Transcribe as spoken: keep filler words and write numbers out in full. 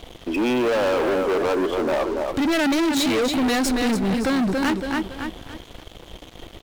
Dia Internacional. Primeiramente, eu começo perguntando a, a, a